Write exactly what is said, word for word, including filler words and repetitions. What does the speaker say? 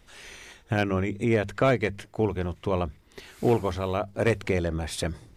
Hän on iät kaiket kulkenut tuolla ulkosalla retkeilemässä